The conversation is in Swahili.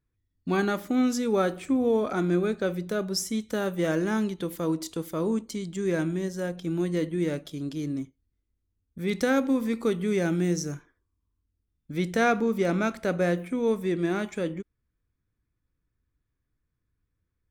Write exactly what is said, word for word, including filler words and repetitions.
Mwanafunzi wa chuo ameweka vitabu sita vya rangi tofauti tofauti juu ya meza, kimoja juu ya kingine. Vitabu viko juu ya meza. Vitabu vya maktaba ya chuo vimeachwa juu.